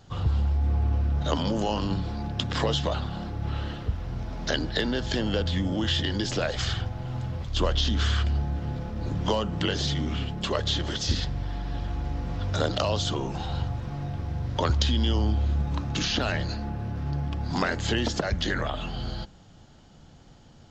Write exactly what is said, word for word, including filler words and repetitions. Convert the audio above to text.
and move on to prosper. And anything that you wish in this life to achieve, God bless you to achieve it. And also continue to shine, my three-star general.